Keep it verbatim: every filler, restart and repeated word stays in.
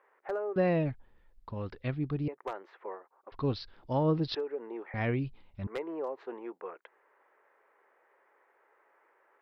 "Hello there!" called everybody at once, for, of course, all the children knew Harry, and many also knew Bert.